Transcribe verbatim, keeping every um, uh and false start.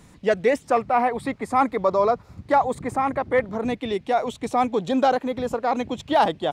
या देश चलता है उसी किसान की बदौलत। क्या उस किसान का पेट भरने के लिए, क्या उस किसान को जिंदा रखने के लिए सरकार ने कुछ किया है क्या?